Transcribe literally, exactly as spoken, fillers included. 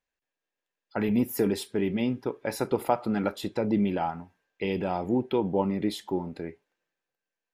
All'inizio l'esperimento è stato fatto nella città di Milano ed ha avuto buoni riscontri.